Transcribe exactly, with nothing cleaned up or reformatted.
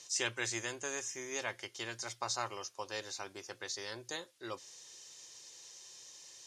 Si el presidente decidiera que quiere traspasar los poderes al vicepresidente, lo